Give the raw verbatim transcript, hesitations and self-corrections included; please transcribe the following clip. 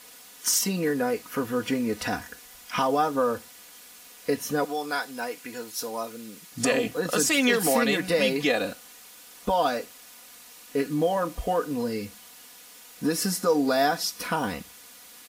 senior night for Virginia Tech. However, it's not, well, not night because it's eleven. Day. Oh, it's a, a senior it's morning. Senior day, we get it. But, it more importantly, this is the last time